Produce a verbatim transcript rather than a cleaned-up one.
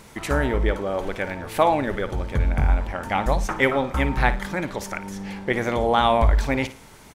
future, you'll be able to look at it on your phone, you'll be able to look at it on a pair of goggles. It will impact clinical studies because it'll allow a clinician